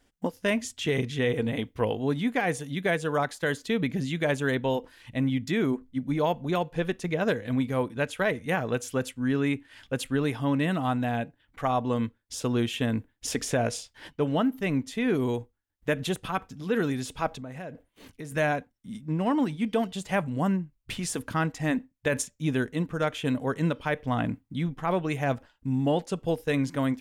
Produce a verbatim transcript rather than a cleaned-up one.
Well, thanks, J J and April. Well, you guys, you guys are rock stars too, because you guys are able, and you do. You, we all, we all pivot together, and we go. That's right. Yeah, let's let's really let's really hone in on that problem, solution, success. The one thing too that just popped, literally just popped in my head, is that normally you don't just have one piece of content that's either in production or in the pipeline. You probably have multiple things going